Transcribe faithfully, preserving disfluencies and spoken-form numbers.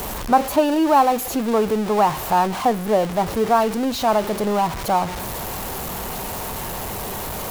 Mae'r teulu welais ti flwyddyn ddiwetha yn hyfryd, felly rhaid i ni siarad gyda nhw eto.